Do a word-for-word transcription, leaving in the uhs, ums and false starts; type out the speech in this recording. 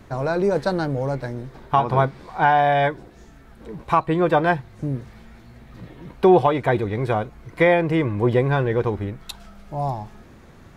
然後咧呢個真係冇得頂。嚇，同埋誒拍片嗰陣咧，嗯，都可以繼續影相，guarantee唔會影響你嗰套片。哇！